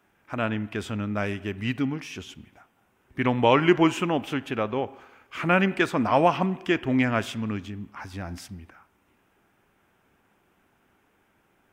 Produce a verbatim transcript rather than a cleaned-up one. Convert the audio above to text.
하나님께서는 나에게 믿음을 주셨습니다. 비록 멀리 볼 수는 없을지라도 하나님께서 나와 함께 동행하심은 의심하지 않습니다.